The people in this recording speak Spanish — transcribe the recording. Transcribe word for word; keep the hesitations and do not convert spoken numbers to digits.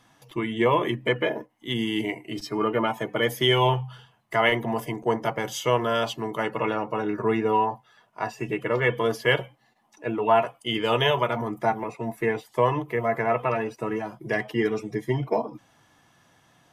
tú y yo y Pepe, y, y seguro que me hace precio. Caben como cincuenta personas, nunca hay problema por el ruido, así que creo que puede ser el lugar idóneo para montarnos un fiestón que va a quedar para la historia de aquí de los veinticinco.